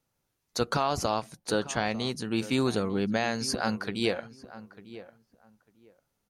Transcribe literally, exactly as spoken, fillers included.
The cause of the Chinese refusal remains unclear.